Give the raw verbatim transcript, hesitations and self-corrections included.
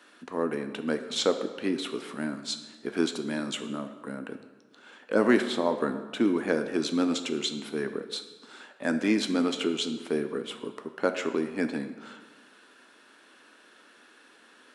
party and to make a separate peace with France if his demands were not granted. Every sovereign, too, had his ministers and favorites, and these ministers and favorites were perpetually hinting